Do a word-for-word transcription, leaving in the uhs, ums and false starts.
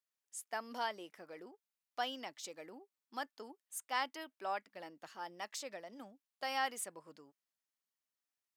ಸ್ತಂಭಾಲೇಖಗಳು, pi ನಕ್ಷೆಗಳು ಮತ್ತು scatter ಪ್ಲಾಟ್‌ಗಳಂತಹ ನಕ್ಷೆಗಳನ್ನು ತಯಾರಿಸಬಹುದು.